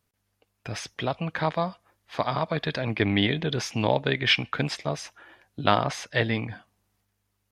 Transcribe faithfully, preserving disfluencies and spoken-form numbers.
Das Plattencover verarbeitet ein Gemälde des norwegischen Künstlers Lars Elling.